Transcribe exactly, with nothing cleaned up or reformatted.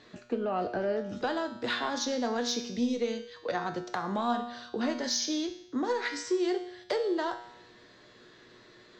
كله على الأرض. بلد بحاجة لورشة كبيرة وإعادة أعمار، وهذا الشيء ما رح يصير إلا